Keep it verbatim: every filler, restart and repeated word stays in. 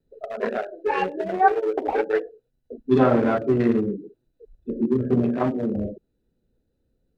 Sí, la verdad que, que sí, que me cambia, ¿no?